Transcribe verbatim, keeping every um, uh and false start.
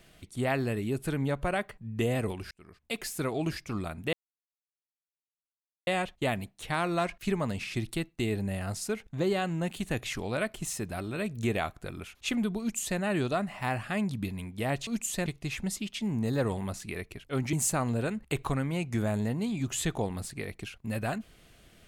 yerlere yatırım yaparak değer oluşturur. Ekstra oluşturulan değer Değer yani karlar firmanın şirket değerine yansır veya nakit akışı olarak hissedarlara geri aktarılır. Şimdi bu üç senaryodan herhangi birinin gerçek üç gerçekleşmesi için neler olması gerekir? Önce insanların ekonomiye güvenlerinin yüksek olması gerekir. Neden?